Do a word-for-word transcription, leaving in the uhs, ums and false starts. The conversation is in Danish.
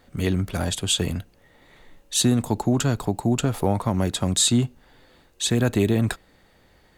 mellem Pleistocæn. Siden Krokota Krokota forekommer i Tongtse, sætter dette en